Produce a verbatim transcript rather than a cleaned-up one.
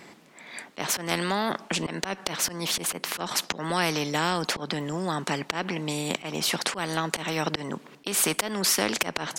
Personnellement, je n'aime pas personnifier cette force. Pour moi, elle est là, autour de nous, impalpable, mais elle est surtout à l'intérieur de nous. Et c'est à nous seuls qu'appartient